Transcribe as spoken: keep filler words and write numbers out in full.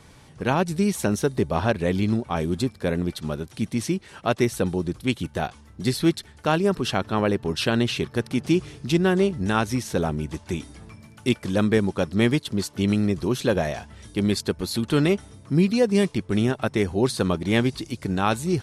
ਰਾਜ ਦੀ ਸੰਸਦ ਦੇ ਬਾਹਰ ਰੈਲੀ ਨੂੰ ਆਯੋਜਿਤ ਕਰਨ ਵਿੱਚ ਮਦਦ ਕੀਤੀ ਸੀ ਅਤੇ ਸੰਬੋਧਿਤ ਵੀ ਕੀਤਾ, ਜਿਸ ਵਿੱਚ ਕਾਲੀਆਂ ਪੁਸ਼ਾਕਾਂ ਵਾਲੇ ਪੁਰਸ਼ਾਂ ਨੇ ਸ਼ਿਰਕਤ ਕੀਤੀ, ਜਿਨ੍ਹਾਂ ਨੇ ਨਾਜ਼ੀ ਸਲਾਮੀ ਦਿੱਤੀ। ਇੱਕ ਲੰਬੇ ਮੁਕੱਦਮੇ ਵਿੱਚ ਮਿਸ ਡੀਮਿੰਗ ਨੇ ਦੋਸ਼ ਲਗਾਇਆ ਕਿ ਮਿਸਟਰ ਪਸੂਟੋ ਨੇ ਮੀਡੀਆ ਦੀਆਂ ਟਿੱਪਣੀਆਂ ਅਤੇ ਹੋਰ ਸਮੱਗਰੀਆਂ ਵਿੱਚ ਇੱਕ ਨਾਜ਼ੀ